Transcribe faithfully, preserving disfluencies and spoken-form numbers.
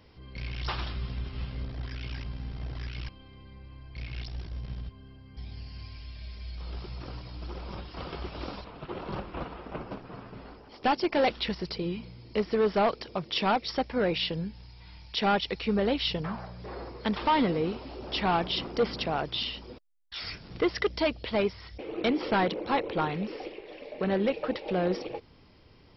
Static electricity is the result of charge separation, charge accumulation, and finally, charge discharge. This could take place inside pipelines when a liquid flows